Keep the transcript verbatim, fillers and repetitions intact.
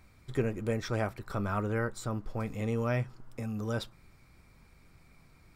is going to eventually have to come out of there at some point anyway, and the less